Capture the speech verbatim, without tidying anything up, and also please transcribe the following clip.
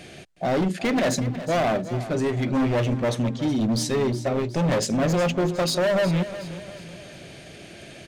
Aí eu fiquei nessa, né? Ah, vou fazer uma viagem próxima aqui, não sei, tal, eu tô nessa. Mas eu acho que eu vou ficar só realmente